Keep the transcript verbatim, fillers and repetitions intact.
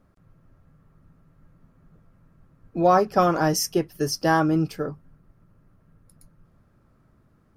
Why can't I skip this damn intro?